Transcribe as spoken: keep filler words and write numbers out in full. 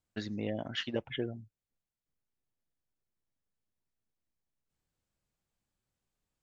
Duas e meia, acho que dá pra chegar.